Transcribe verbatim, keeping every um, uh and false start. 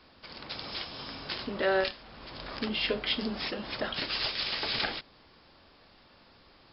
the instructions and stuff.